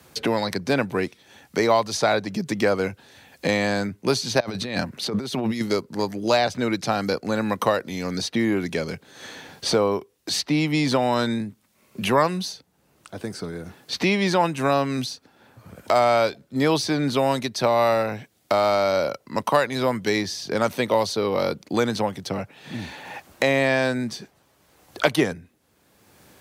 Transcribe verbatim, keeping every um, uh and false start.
During like a dinner break, they all decided to get together and let's just have a jam. So this will be the, the last noted time that Lennon and McCartney are in the studio together. So Stevie's on drums. I think so, yeah. Stevie's on drums. Uh, Nielsen's on guitar. Uh, McCartney's on bass. And I think also uh, Lennon's on guitar. Mm. And again,